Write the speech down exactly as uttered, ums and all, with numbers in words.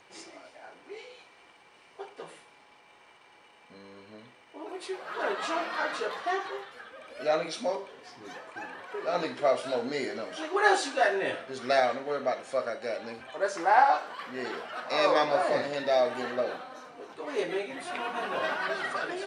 This nigga got weed? What the f... Mm-hmm. What would you put a joint out your pepper? Y'all niggas smoke? Y'all niggas probably smoke me, you know. Like, what else you got in there? It's loud. Don't worry about the fuck I got, nigga. Oh, that's loud? Yeah. And oh, my motherfucking hen dog getting low. Go ahead, man. Get some more hen dog.